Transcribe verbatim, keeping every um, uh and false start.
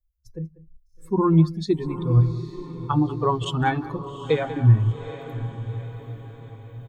Furono gli stessi genitori, Amos Bronson Alcott e Abby May.